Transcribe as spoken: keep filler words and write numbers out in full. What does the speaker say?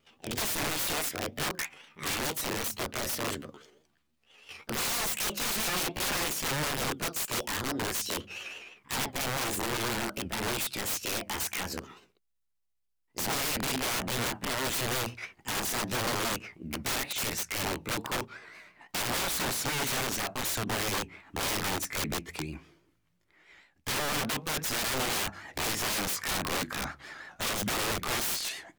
написала еще свой долг охранить наступную службу. Голос критизували первенствование pocty a hodnosti, ale pre nás znamenalo iba nešťastie a skazu. Svoje bilia Billa preložili a zadelili k berkšírskému pluku a nosou slúžil za osudovej Moheganskej bitky. To bola do plece ranila izraelská bojka, rozbili kosť